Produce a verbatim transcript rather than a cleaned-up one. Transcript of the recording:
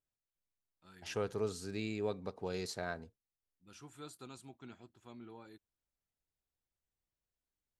ايوه شوية ايوه. رز دي وجبة كويسة يعني. بشوف يا اسطى ناس ممكن يحطوا فاهم اللي هو ايه،